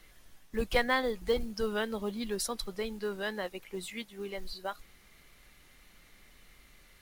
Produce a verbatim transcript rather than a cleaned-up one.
Le canal d'Eindhoven relie le centre d'Eindhoven avec le Zuid-Willemstvaart.